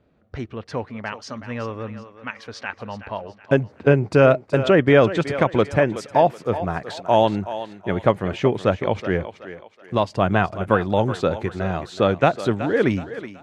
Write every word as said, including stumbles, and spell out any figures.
people are talking about something other than Max Verstappen on pole. And and uh, and J B L just a couple of tenths off of Max on, you know, we come from a short circuit Austria last time out and a very long circuit now. So that's a really